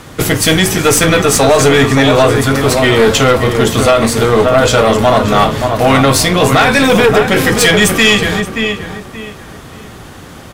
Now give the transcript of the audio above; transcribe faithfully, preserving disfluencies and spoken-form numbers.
Перфекционисти да седнете со Лазе, бидејќи нели Лазе Цветковски е човекот кој што заедно се го правеше аранжманот на овој нов сингл. Знаете ли да бидете перфекционисти